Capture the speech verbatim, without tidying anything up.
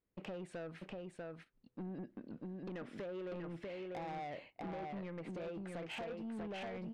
a case of a case of you know failing, you know, failing, uh, uh, making your mistakes. Making your like mistakes. How do you like learn